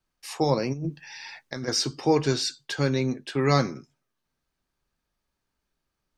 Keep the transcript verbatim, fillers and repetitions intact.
falling and their supporters turning to run.